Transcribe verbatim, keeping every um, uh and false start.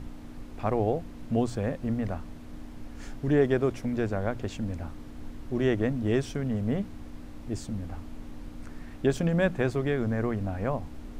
바로 모세입니다. 우리에게도 중재자가 계십니다. 우리에겐 예수님이 있습니다. 예수님의 대속의 은혜로 인하여